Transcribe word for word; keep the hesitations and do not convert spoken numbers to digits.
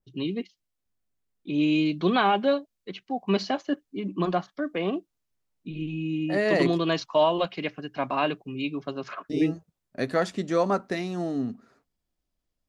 os níveis. E do nada, eu, tipo, comecei a ser- mandar super bem. E todo É, mundo na escola queria fazer trabalho comigo, fazer as coisas. sim. É que eu acho que idioma tem um,